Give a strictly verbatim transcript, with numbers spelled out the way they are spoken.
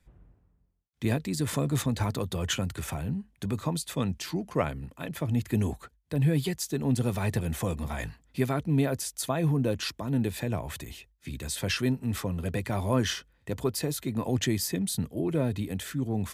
Dir hat diese Folge von Tatort Deutschland gefallen? Du bekommst von True Crime einfach nicht genug. Dann hör jetzt in unsere weiteren Folgen rein. Hier warten mehr als zweihundert spannende Fälle auf dich, wie das Verschwinden von Rebecca Reusch, der Prozess gegen O J Simpson oder die Entführung